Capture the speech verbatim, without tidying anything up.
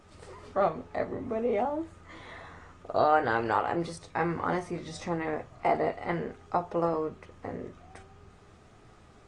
from everybody else. Oh, no, I'm not. I'm just, I'm honestly just trying to edit and upload and